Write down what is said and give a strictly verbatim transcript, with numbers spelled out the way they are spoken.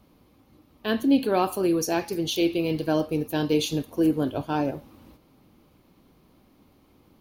Anthony Garofoli was active in shaping and developing the foundation of Cleveland, Ohio.